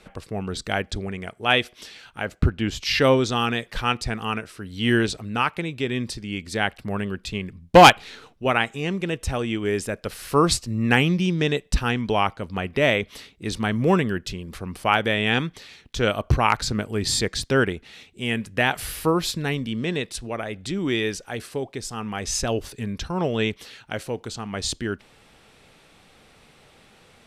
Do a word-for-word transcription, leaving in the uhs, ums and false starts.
Performer's Guide to Winning at Life. I've produced shows on it, content on it for years. I'm not going to get into the exact morning routine, but what I am going to tell you is that the first ninety minute time block of my day is my morning routine from five A M to approximately six thirty. And that first ninety minutes, what I do is I focus on myself internally. I focus on my spirit.